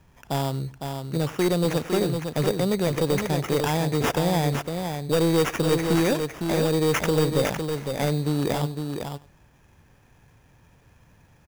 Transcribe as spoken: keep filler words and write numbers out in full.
Um, um, you know, freedom isn't free. As an immigrant to this country, I understand what it is to live here and what it is to live there. And the, um, the